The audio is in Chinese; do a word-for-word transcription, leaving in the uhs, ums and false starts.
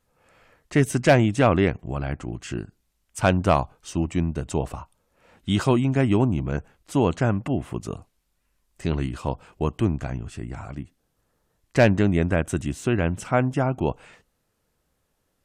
这次战役教练我来主持，参照苏军的做法，以后应该由你们作战部负责。听了以后，我顿感有些压力。战争年代自己虽然参加过，